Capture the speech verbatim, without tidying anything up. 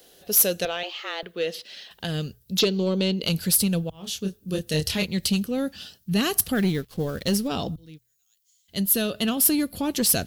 episode that I had with um, Jen Lorman and Christina Walsh with, with the Tighten Your Tinkler, that's part of your core as well, believe it or not. And so, and also your quadriceps.